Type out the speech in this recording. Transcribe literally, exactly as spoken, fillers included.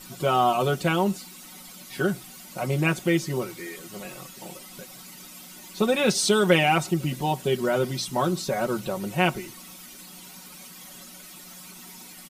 to uh, other towns? Sure. I mean, that's basically what it is. I mean, all that thing. So they did a survey asking people if they'd rather be smart and sad or dumb and happy.